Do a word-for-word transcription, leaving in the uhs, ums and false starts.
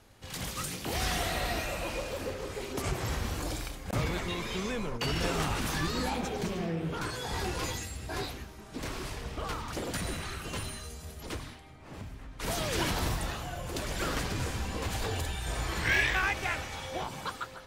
A little glimmer in their eyes. Legendary.